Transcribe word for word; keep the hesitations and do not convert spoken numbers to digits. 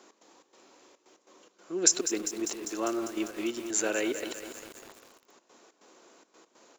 Выступление Дмитрия Билана на Евровидении за рояль.